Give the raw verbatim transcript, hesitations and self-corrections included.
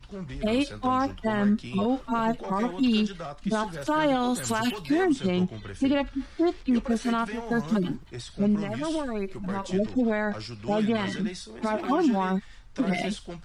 A R M O I R E dot style slash parenting to get up to fifty percent off your first month. And never worry about what to wear again. Try on more today.